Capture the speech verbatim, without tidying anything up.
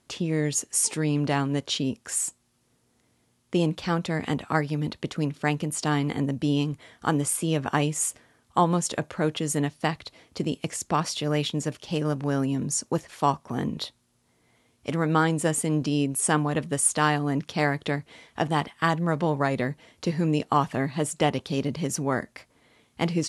Tears stream down the cheeks. The encounter and argument between Frankenstein and the being on the sea of ice almost approaches in effect to the expostulations of Caleb Williams with Falkland. It reminds us indeed somewhat of the style and character of that admirable writer to whom the author has dedicated his work, and whose